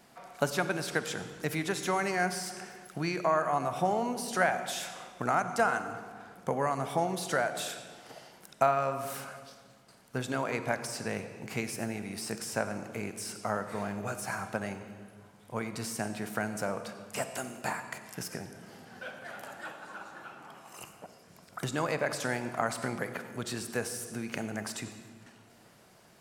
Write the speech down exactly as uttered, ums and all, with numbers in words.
Let's jump into Scripture. If you're just joining us, we are on the home stretch. We're not done, but we're on the home stretch of, there's no Apex today, in case any of you six, seven, eights are going, what's happening? Or you just send your friends out, get them back. Just kidding. There's no Apex during our spring break, which is this, the weekend, the next two.